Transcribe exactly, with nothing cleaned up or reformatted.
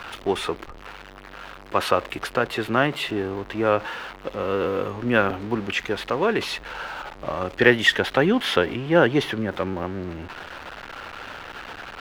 способ посадки. Кстати, знаете, вот я, э, у меня бульбочки оставались, э, периодически остаются, и я, есть у меня там э,